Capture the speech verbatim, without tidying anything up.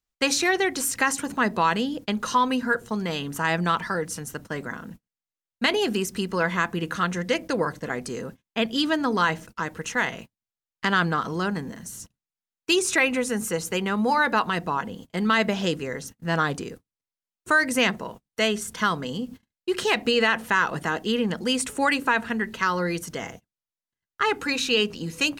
They share their disgust with my body and call me hurtful names I have not heard since the playground. Many of these people are happy to contradict the work that I do and even the life I portray. And I'm not alone in this. These strangers insist they know more about my body and my behaviors than I do. For example, they tell me, "You can't be that fat without eating at least forty-five hundred calories a day. I appreciate that you think